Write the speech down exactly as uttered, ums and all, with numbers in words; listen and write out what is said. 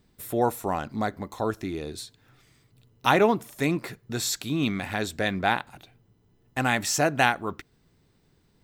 forefront, Mike McCarthy is, I don't think the scheme has been bad. And I've said that repeatedly.